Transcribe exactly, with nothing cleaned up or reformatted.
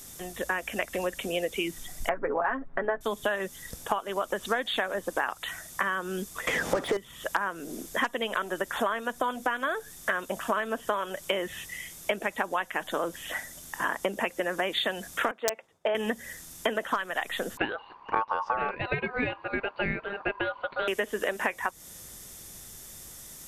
and uh, connecting with communities everywhere. And that's also partly what this roadshow is about, um, which is um, happening under the Climathon banner. Um, and Climathon is Impact Hub Waikato's uh, impact innovation project in in the climate action space. This is Impact Hub.